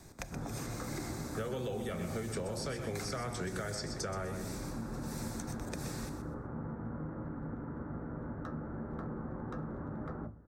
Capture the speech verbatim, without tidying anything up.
有個老人去咗西貢沙咀街食齋，